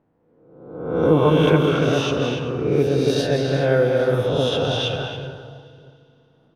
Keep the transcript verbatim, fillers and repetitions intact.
within the same area.